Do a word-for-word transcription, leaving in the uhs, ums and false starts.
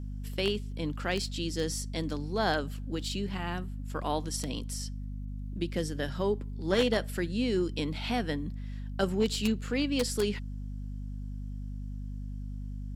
faith in Christ Jesus, and the love which you have for all the saints, because of the hope laid up for you in heaven, of which you previously heard